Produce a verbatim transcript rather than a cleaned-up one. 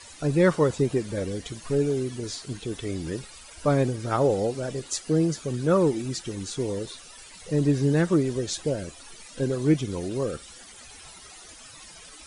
I therefore think it better to prelude this entertainment by an avowal that it springs from no Eastern source, and is in every respect an original work.